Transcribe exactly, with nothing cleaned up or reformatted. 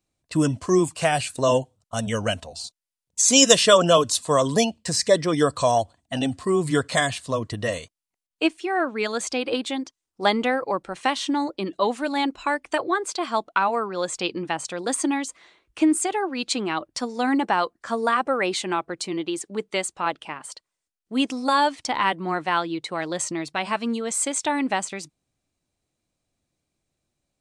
to improve cash flow on your rentals. See the show notes for a link to schedule your call and improve your cash flow today. If you're a real estate agent, lender, or professional in Overland Park that wants to help our real estate investor listeners, consider reaching out to learn about collaboration opportunities with this podcast. We'd love to add more value to our listeners by having you assist our investors